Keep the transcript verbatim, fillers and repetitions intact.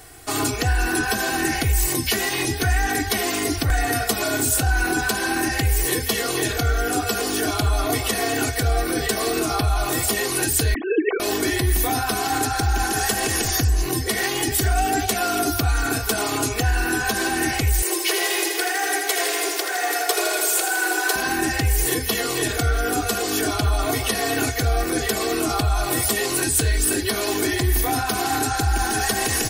Six, then you'll be fine.